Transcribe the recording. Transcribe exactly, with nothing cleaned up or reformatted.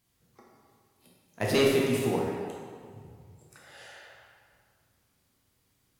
Isaiah fifty-four.